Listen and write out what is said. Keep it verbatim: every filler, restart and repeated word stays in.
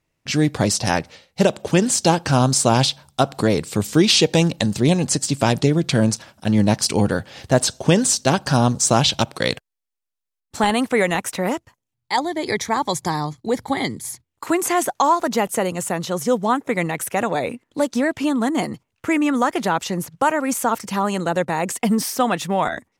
luxury price tag. Hit up quince.com slash upgrade for free shipping and three sixty-five day returns on your next order. That's quince.com slash upgrade. Planning for your next trip? Elevate your travel style with Quince. Quince has all the jet-setting essentials you'll want for your next getaway, like European linen, premium luggage options, buttery soft Italian leather bags, and so much more.